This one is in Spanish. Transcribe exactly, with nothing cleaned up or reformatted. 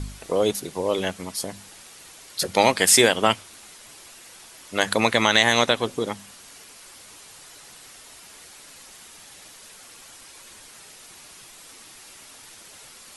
Royce y Boller, no sé. Supongo que sí, ¿verdad? No es como que manejan otra cultura.